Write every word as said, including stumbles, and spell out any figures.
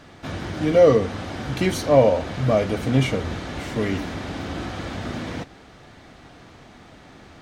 You know, gifts are, by definition, free.